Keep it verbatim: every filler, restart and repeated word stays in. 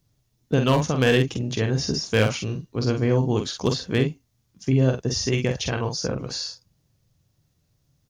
The North American Genesis version was available exclusively via the Sega Channel service.